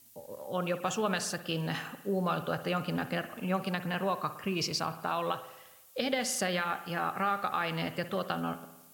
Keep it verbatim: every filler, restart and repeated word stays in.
on jopa Suomessakin uumoiltu, että jonkinnäköinen, jonkinnäköinen ruokakriisi saattaa olla edessä ja, ja raaka-aineet ja tuotannon